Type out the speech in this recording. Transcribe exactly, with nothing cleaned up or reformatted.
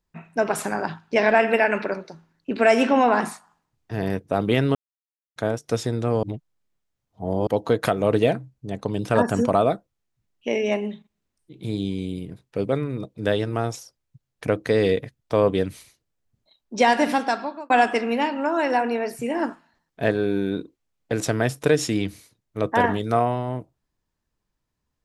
No pasa nada, llegará el verano pronto. ¿Y por allí cómo vas? Eh, también muy- acá está haciendo un poco de calor ya, ya comienza la Ah, sí. temporada. Qué bien. Y pues bueno, de ahí en más, creo que todo bien. Ya te falta poco para terminar, ¿no? En la universidad. El, el semestre sí lo Ah, terminó